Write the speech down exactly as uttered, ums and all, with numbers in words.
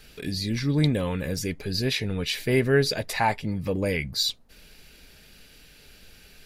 is usually known as a position which favors attacking the legs.